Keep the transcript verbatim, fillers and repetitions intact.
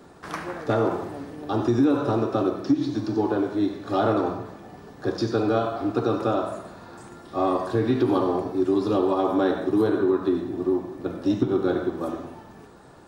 తను అంత ఇదిగా తను తాను తీర్చిదిద్దుకోవడానికి కారణం ఖచ్చితంగా అంతకంత క్రెడిట్ మనం ఈ రోజున మా గురువు అయినటువంటి గురువు దీపిక గారికి ఇవ్వాలి.